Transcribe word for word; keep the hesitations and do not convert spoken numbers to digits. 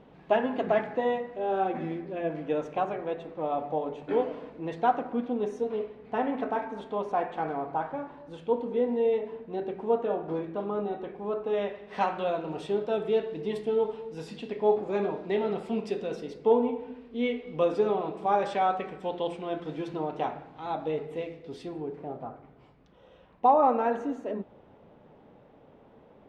Тайминг атаките ви ги разказах вече повечето. Нещата, които не са... Тайминг атаките, защо е сайд чанел атака? Защото вие не, не атакувате алгоритъма, не атакувате хардуера на машината, вие единствено засичате колко време отнема на функцията да се изпълни и базирано на това решавате какво точно е продюснала тя. А, Б, С, като символ и така нататък. Power Analysis е